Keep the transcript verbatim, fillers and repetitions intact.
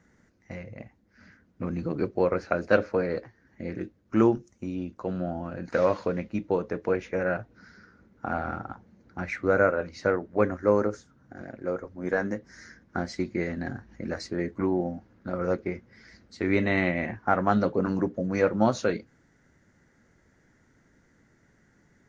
Eh, lo único que puedo resaltar fue el club y cómo el trabajo en equipo te puede llegar a, a ayudar a realizar buenos logros, eh, logros muy grandes. Así que nada, el A C B Club, la verdad que se viene armando con un grupo muy hermoso y